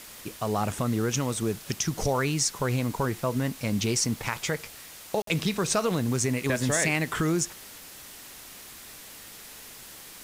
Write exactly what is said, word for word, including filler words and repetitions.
a lot of fun. The original was with the two Coreys, Corey Haim and Corey Feldman, and Jason Patric. Oh, and Kiefer Sutherland was in it. It That's was in right. Santa Cruz.